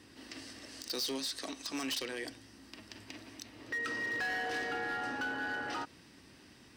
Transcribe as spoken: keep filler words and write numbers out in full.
Das sowas kann, kann man nicht tolerieren.